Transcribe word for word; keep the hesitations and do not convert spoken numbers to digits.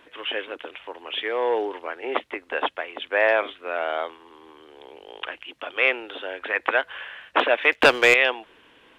procés de transformació urbanístic, d'espais verds, d'equipaments, etcètera, s'ha fet també amb